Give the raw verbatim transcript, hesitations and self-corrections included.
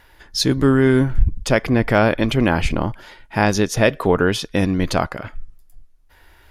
Subaru Tecnica International has its headquarters in Mitaka.